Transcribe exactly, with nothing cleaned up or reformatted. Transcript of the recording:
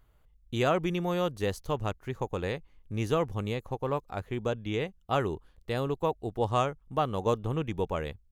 ইয়াৰ বিনিময়ত জ্যেষ্ঠ ভাতৃসকলে নিজৰ ভনীয়েকসকলক আশীৰ্বাদ দিয়ে আৰু তেওঁলোকক উপহাৰ বা নগদ ধনো দিব পাৰে।